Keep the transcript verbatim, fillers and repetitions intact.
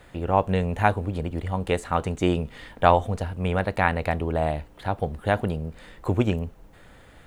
อีกรอบหนึ่งถ้าคุณผู้หญิงได้อยู่ที่ห้องเกสต์เฮาส์จริงๆเราคงจะมีมาตรการในการดูแลถ้าผมถ้าคุณหญิงคุณผู้หญิง